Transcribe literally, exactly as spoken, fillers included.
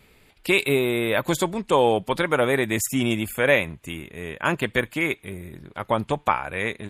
che eh, a questo punto potrebbero avere destini differenti, eh, anche perché eh, a quanto pare eh,